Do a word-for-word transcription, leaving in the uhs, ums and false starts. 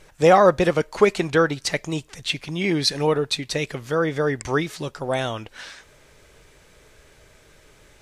They are a bit of a quick and dirty technique that you can use in order to take a very, very brief look around